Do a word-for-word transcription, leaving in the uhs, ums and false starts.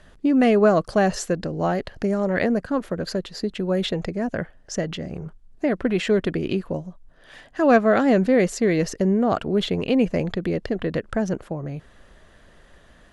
"You may well class the delight, the honor, and the comfort of such a situation together," said Jane. "They are pretty sure to be equal. However, I am very serious in not wishing anything to be attempted at present for me."